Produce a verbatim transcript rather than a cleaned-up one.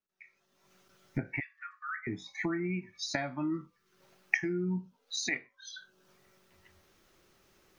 The pin number is three seven two six.